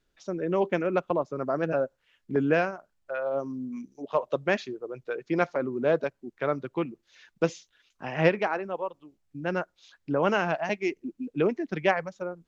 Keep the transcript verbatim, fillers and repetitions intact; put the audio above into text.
احسن، لان هو كان يقول لك خلاص انا بعملها لله. وخلاص. طب ماشي، طب انت في نفع لولادك والكلام ده كله، بس هيرجع علينا برضو ان انا لو انا هاجي، لو انت ترجعي مثلا